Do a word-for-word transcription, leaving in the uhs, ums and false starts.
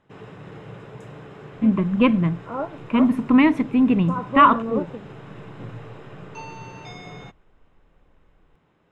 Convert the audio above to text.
جدا جدا. اه كان ب ستمية وستين جنيه بتاع معقولة اطفال. والله.